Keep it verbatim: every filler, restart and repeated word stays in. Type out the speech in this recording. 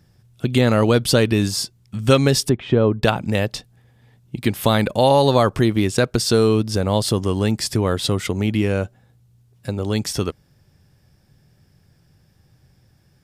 Again, our website is the mystic show dot net. You can find all of our previous episodes and also the links to our social media and the links to the